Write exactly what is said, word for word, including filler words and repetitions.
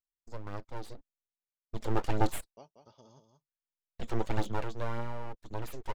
matas y como que los y como que los morros no, pues no les importa.